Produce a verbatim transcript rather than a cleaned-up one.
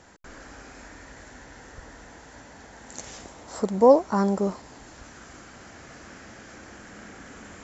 футбол англ